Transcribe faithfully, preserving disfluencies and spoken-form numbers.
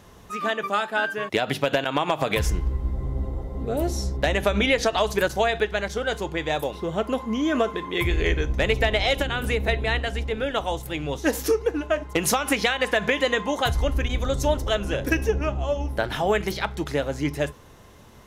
Sie keine Fahrkarte? Die habe ich bei deiner Mama vergessen. Was? Deine Familie schaut aus wie das Vorherbild meiner Schönheits-O P-Werbung. So hat noch nie jemand mit mir geredet. Wenn ich deine Eltern ansehe, fällt mir ein, dass ich den Müll noch rausbringen muss. Es tut mir leid. In zwanzig Jahren ist dein Bild in dem Buch als Grund für die Evolutionsbremse. Bitte hör auf. Dann hau endlich ab, du Klerasil-Test.